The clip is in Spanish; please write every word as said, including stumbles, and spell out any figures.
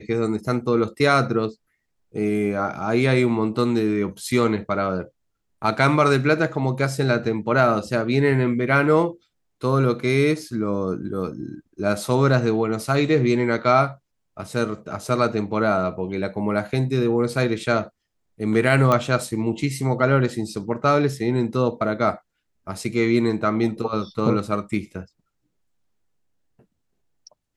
que es donde están todos los teatros. Eh, a- ahí hay un montón de, de opciones para ver. Acá en Mar del Plata es como que hacen la temporada, o sea, vienen en verano todo lo que es lo- lo- las obras de Buenos Aires, vienen acá a hacer, a hacer la temporada, porque la, como la gente de Buenos Aires ya en verano allá hace muchísimo calor, es insoportable, se vienen todos para acá. Así que vienen también todos todos los artistas.